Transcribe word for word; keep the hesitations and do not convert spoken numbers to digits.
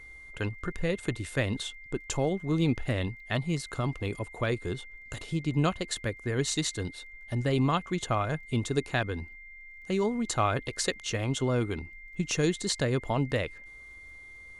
prepared for defence, but told William Penn and his company of Quakers that he did not expect their assistance, and they might retire into the cabin. They all retired except James Logan, who chose to stay upon deck.